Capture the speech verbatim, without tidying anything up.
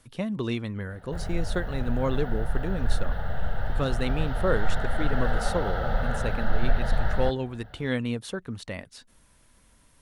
If you can believe in miracles, he is certainly the more liberal for doing so, because they mean first the freedom of the soul, and secondly its control over the tyranny of circumstance.